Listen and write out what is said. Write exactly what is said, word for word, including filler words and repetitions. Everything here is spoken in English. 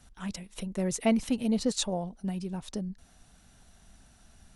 I don't think there is anything in it at all, Lady Lufton.